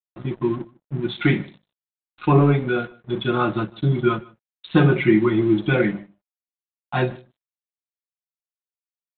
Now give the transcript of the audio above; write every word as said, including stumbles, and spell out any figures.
people in the street following the, the janazah to the cemetery where he was buried. And